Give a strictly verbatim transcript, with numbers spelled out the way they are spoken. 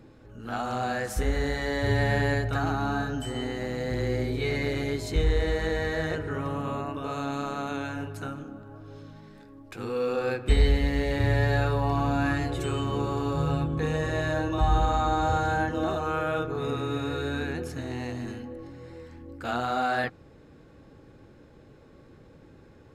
那些当的一些罗班层，特别完就别满而不曾。